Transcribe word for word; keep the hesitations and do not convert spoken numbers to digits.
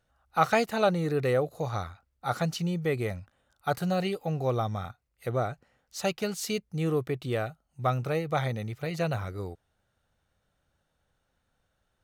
आखाय थालानि रोदायाव खहा, आखान्थिनि बेगें, आथोनारि अंग लामा, एबा साइकेल सीट निउर'पेटीआ बांद्राय बाहायनायनिफ्राय जानो हागौ।